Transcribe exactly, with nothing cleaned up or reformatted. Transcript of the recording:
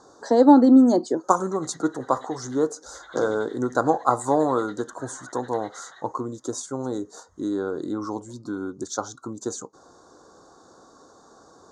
pré-vend des miniatures. Parle-nous un petit peu de ton parcours, Juliette, euh, et notamment avant euh, d'être consultante en, en communication et, et, euh, et aujourd'hui d'être chargée de communication.